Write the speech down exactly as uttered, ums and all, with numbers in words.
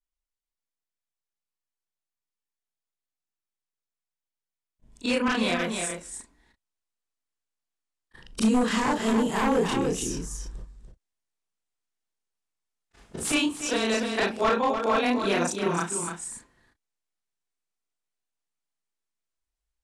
Irma Nieves. Do you have any allergies? Sí, soy alérgica al polvo, polen y a las plumas.